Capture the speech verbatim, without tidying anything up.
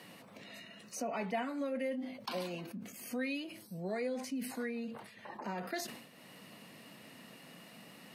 So I downloaded a free, royalty-free uh, Christmas